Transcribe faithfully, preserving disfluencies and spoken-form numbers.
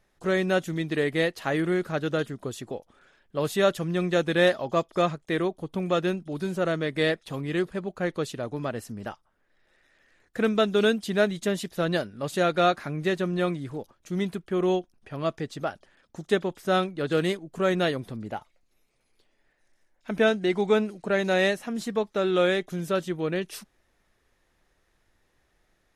우크라이나 주민들에게 자유를 가져다 줄 것이고 러시아 점령자들의 억압과 학대로 고통받은 모든 사람에게 정의를 회복할 것이라고 말했습니다. 크림반도는 지난 이천십사 년 러시아가 강제 점령 이후 주민투표로 병합했지만 국제법상 여전히 우크라이나 영토입니다. 한편 미국은 우크라이나에 삼십억 달러의 군사 지원을 축